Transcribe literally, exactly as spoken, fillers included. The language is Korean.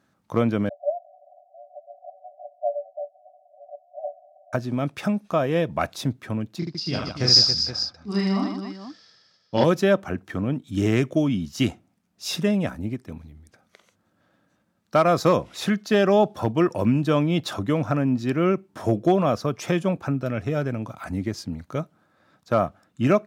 그런 점에 하지만 평가의 마침표는 찍지 않겠습니다. 왜요? 어제 발표는 예고이지 실행이 아니기 때문입니다. 따라서 실제로 법을 엄정히 적용하는지를 보고 나서 최종 판단을 해야 되는 거 아니겠습니까? 자, 이렇게